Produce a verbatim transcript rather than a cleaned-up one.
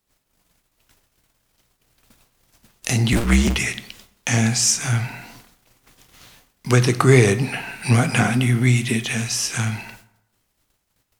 And you read it as, um, with a grid and whatnot, you read it as um,